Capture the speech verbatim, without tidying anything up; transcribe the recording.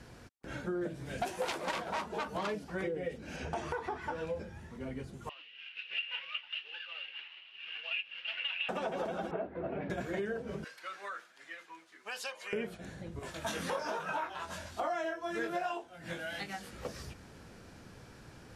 Mine's great game. So, we gotta get some cardio. Good work. You get a boom too. What's up, Steve? All right, everybody in the middle. Okay, right. I got it.